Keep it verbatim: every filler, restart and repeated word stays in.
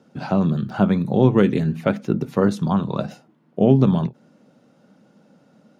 Helman having already infected the first monolith, all the monoliths